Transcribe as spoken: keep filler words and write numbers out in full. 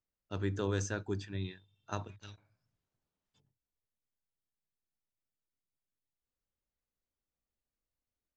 अभी तो वैसा कुछ नहीं है। आप बताओ।